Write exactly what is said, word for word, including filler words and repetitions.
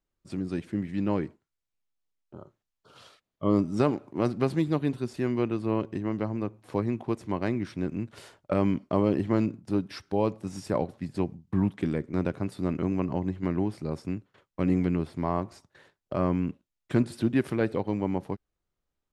zu mir so, ich fühle mich wie neu. Ja. Aber sag, was, was mich noch interessieren würde, so, ich meine, wir haben da vorhin kurz mal reingeschnitten, ähm, aber ich meine, so Sport, das ist ja auch wie so Blutgeleckt, ne? Da kannst du dann irgendwann auch nicht mehr loslassen, vor allem wenn du es magst. Ähm, könntest du dir vielleicht auch irgendwann mal vorstellen,